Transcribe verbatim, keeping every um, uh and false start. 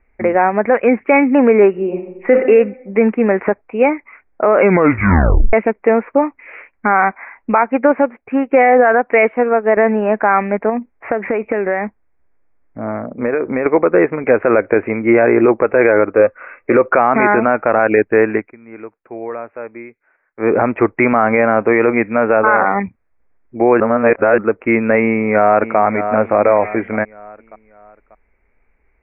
पड़ेगा, मतलब इंस्टेंट नहीं मिलेगी, सिर्फ एक दिन की मिल सकती है, कह सकते हैं उसको। हाँ बाकी तो सब ठीक है, ज्यादा प्रेशर वगैरह नहीं है काम में, तो सब सही चल रहा है। हाँ मेरे मेरे को पता है इसमें कैसा लगता है सीन की यार, ये लोग पता है क्या करते हैं, ये लोग काम हाँ। इतना करा लेते हैं, लेकिन ये लोग थोड़ा सा भी हम छुट्टी मांगे ना तो ये लोग इतना ज्यादा हाँ। वो मतलब कि नहीं यार काम इतना सारा ऑफिस में